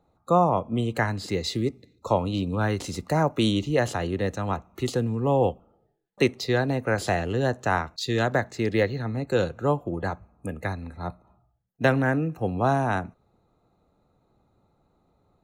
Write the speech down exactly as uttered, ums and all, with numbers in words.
ก็มีการเสียชีวิตของหญิงวัยสี่สิบเก้าปีที่อาศัยอยู่ในจังหวัดพิษณุโลกติดเชื้อในกระแสเลือดจากเชื้อแบคทีเรียที่ทำให้เกิดโรคหูดับเหมือนกันครับดังนั้นผมว่า